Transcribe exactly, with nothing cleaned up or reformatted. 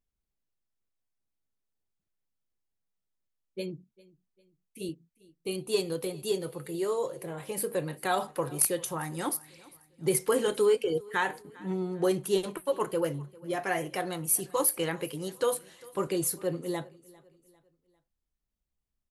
Te- Sí, te entiendo, te entiendo, porque yo trabajé en supermercados por dieciocho años. Después lo tuve que dejar un buen tiempo porque, bueno, ya para dedicarme a mis hijos, que eran pequeñitos, porque el super, la